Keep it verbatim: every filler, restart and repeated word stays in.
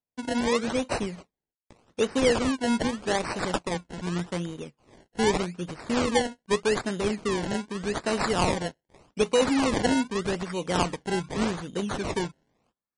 meu objetivo. Daqui a algum tempo já que já certo na maçaria. Fiz arquitetura, depois também fui exemplo de estagiária, depois um exemplo de advogado, prodígio, bem sucedido.